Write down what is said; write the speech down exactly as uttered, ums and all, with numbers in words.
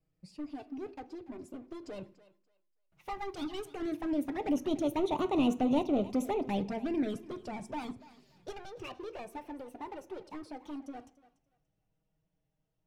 You had good achievements in teaching. Faculty high school funding celebrity speeches and organized the gathering to celebrate the Vietnamese Teachers' Day. In the meantime, leaders of funding celebrity speech also can't yet.